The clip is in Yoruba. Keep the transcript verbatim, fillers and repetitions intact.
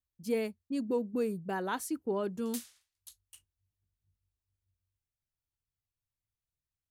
jẹ ní gbogbo ìgbà lásìkò ọdún.